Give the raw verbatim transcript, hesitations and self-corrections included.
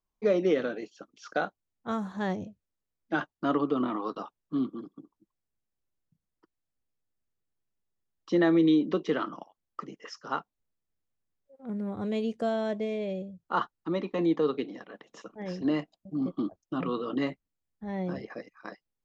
外でやられてたんですか？あ、はい。あ、なるほど、なるほど。うんうんうん、ちなみに、どちらの国ですか？あの、アメリカで、あ、アメリカにいた時にやられてたんはい、ですね。うんうん、なるほどね。はい。はいはいはい。